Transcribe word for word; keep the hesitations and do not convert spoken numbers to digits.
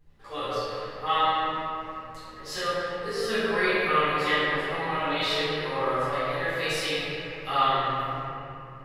Close. Um, so this is a great um, example of home automation or of like interfacing um,